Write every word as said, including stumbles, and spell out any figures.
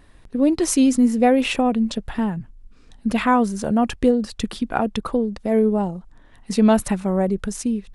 The winter season is very short in Japan, and the houses are not built to keep out the cold very well, as you must have already perceived.